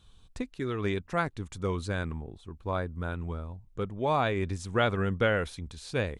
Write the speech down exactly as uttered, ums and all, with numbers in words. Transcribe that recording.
"Particularly attractive to those animals," replied Manuel, "but why, it is rather embarrassing to say."